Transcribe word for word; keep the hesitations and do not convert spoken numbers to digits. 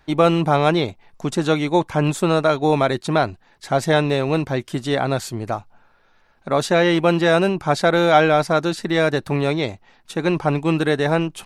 이번 방안이 구체적이고 단순하다고 말했지만 자세한 내용은 밝히지 않았습니다. 러시아의 이번 제안은 바샤르 알 아사드 시리아 대통령이 최근 반군들에 대한